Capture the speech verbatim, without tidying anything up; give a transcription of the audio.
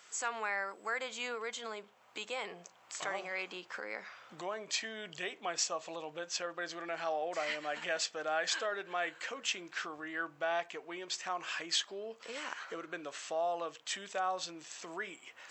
somewhere, where did you originally begin starting uh, your A D career? Going to date myself a little bit, so everybody's going to know how old I am, I guess, but I started my coaching career back at Williamstown High School. Yeah. It would have been the fall of two thousand three.